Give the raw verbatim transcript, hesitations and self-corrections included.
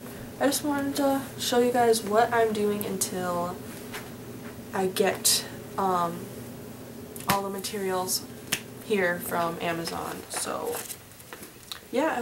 I just wanted to show you guys what I'm doing until I get um, all the materials here from Amazon. So yeah.